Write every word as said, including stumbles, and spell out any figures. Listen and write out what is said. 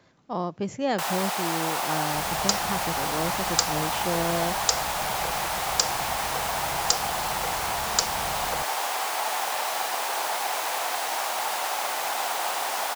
Oh, basically I've traveled to uh different parts of the world such as Malaysia.